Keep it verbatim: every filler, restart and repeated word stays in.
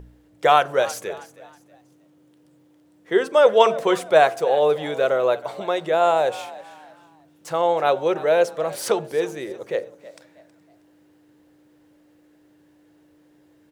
God rested. Here's my one pushback to all of you that are like, oh my gosh, Tone, I would rest, but I'm so busy. Okay.